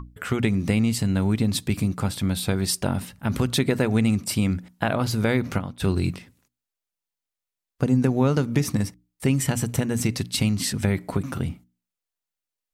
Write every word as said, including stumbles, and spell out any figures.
recruiting Danish and Norwegian-speaking customer service staff and put together a winning team that I was very proud to lead. But in the world of business, things has a tendency to change very quickly.